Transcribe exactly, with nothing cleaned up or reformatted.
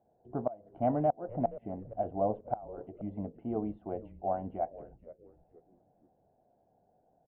This provides camera network connection as well as power if using a P O E switch or injector.